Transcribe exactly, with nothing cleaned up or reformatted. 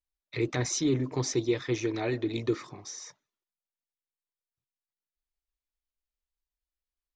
Elle est ainsi élue conseillère régionale de l'Île-de-France.